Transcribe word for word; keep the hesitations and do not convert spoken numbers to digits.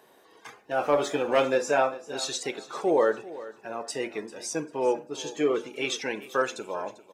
Now if I was going to run this out, let's just take a chord, and I'll take a simple, let's just do it with the A string first of all.